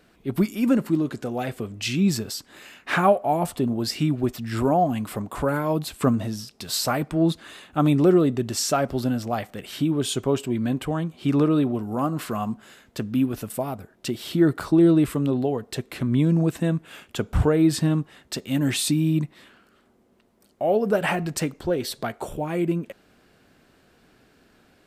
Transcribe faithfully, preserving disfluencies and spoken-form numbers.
If we, even if we look at the life of Jesus, how often was he withdrawing from crowds, from his disciples? I mean, literally the disciples in his life that he was supposed to be mentoring, he literally would run from to be with the Father, to hear clearly from the Lord, to commune with him, to praise him, to intercede. All of that had to take place by quieting